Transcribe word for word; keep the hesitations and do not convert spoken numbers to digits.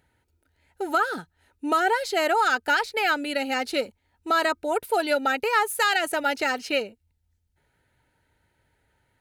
વાહ! મારા શેરો આકાશને આંબી રહ્યા છે. મારા પોર્ટફોલિયો માટે આ સારા સમાચાર છે.